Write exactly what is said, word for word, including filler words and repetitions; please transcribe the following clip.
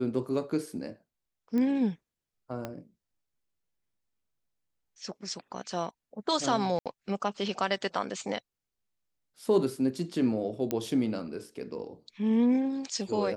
うん、独学っすね。うん。はい。そっかそっか。じゃあ、お父さんはい。も昔弾かれてたんですね。そうですね。父もほぼ趣味なんですけど、うーん、す一応ごい。